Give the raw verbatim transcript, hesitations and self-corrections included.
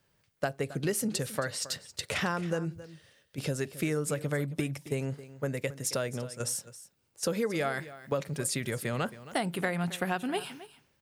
that they could listen to first to calm them, because it feels like a very big thing when they get this diagnosis. So here we are. Welcome to the studio, Fiona. Thank you very much for having me.